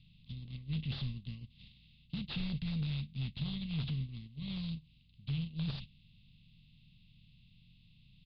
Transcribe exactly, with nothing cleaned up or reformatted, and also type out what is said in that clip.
about a week or so ago. He championed that the economy is doing really well. Don't listen.